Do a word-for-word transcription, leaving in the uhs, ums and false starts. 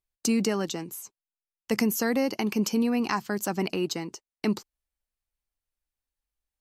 Due diligence. The concerted and continuing efforts of an agent, employee,